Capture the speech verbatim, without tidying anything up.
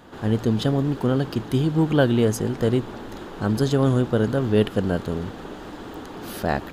आणि तुमच्यामधून कोणाला कितीही भूक लागली असेल तरी आमचं जेवण होईपर्यंत वेट करणार तुम्ही. फॅक्ट.